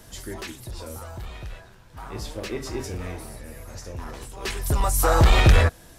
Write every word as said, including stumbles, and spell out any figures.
scripted, so it's fun. It's it's amazing, man. I still know.